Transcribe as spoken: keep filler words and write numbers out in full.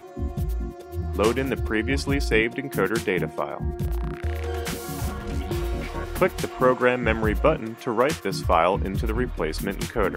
Load in the previously saved encoder data file. Click the Program Memory button to write this file into the replacement encoder.